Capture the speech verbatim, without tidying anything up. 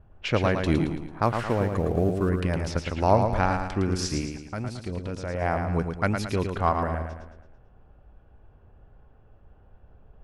shall I do? How shall I go over again such a long path through the sea, unskilled as I am with unskilled comrades?